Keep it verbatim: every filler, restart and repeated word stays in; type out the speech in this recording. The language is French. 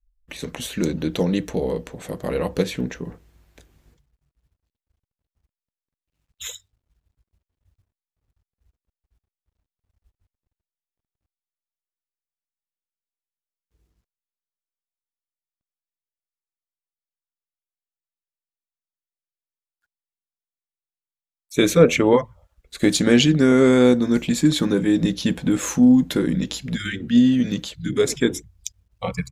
Qu'ils ont plus le, de temps libre pour, euh, pour faire parler leur passion, tu vois. C'est ça, tu vois. Parce que t'imagines, euh, dans notre lycée, si on avait une équipe de foot, une équipe de rugby, une équipe de basket.